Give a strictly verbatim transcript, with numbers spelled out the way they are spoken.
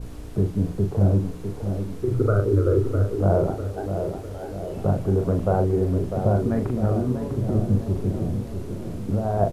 business because, because it's about innovation, about, about, about, about, about delivering value, and it's about making our business decisions that